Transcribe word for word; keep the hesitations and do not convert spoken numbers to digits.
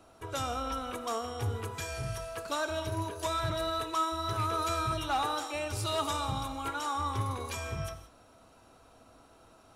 खरऊ परमा लागे सुहावना